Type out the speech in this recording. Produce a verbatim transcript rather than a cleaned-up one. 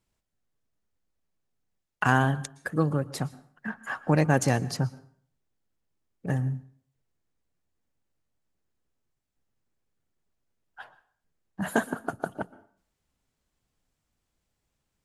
아, 그건 그렇죠. 오래 가지 않죠. 네.